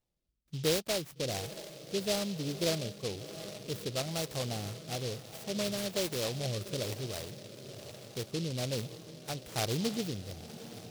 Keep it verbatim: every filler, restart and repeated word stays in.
बे टाइल्सफोरा गोजाम दुगैग्रा न'खौ एसेबां नायथावना आरो समायना जायगायाव महर सोलायहोबाय, बेखौ नुनानै आं थारैनो गोजोनदों।